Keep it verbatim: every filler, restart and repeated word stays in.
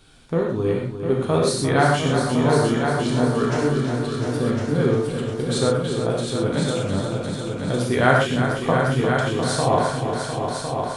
Thirdly, because the action of geology is never anything moved except to the instrument, as the action of property actually soft.